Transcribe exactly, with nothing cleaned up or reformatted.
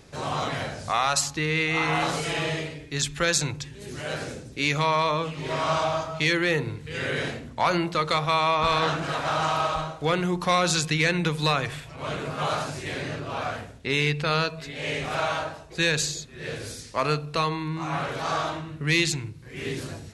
Asti, Asti is present. Is present. Iha, Iha herein. Herein. Antakaha, Antakaha one who causes the end of life. One who causes the end of life. Etat, Etat this. This. Ardam, Ardam reason. Reason.